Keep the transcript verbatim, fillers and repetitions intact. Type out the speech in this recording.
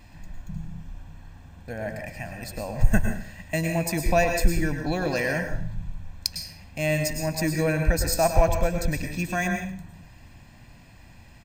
There, I can't really spell. And you want to apply it to your blur layer. And you want to go ahead and press the stopwatch button to make a keyframe.